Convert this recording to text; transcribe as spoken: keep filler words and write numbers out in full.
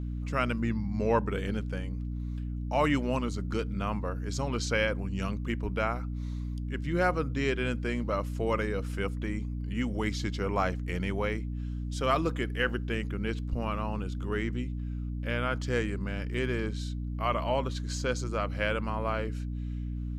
trying to be morbid or anything. All you want is a good number. It's only sad when young people die. If you haven't did anything by forty or fifty, you wasted your life anyway. So I look at everything from this point on as gravy. And I tell you, man, it is, out of all the successes I've had in my life,